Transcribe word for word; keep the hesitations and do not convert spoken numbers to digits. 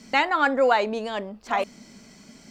แน่นอนรวยมีเงินใช้